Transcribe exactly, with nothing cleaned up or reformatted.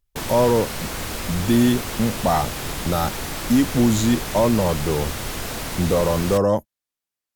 ọrụ dị mkpa na ịkpụzi ọnọdụ ndọrọ ndọrọ